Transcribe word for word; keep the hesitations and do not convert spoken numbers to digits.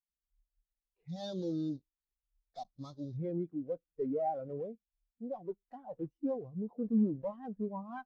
แค่มึงกลับมากรุงเทพนี่กูก็จะแย่แล้วนะเว้ยมึงอยากไปก้าวไปเที่ยวอ่ะมึงควรจะอยู่บ้านสิวะ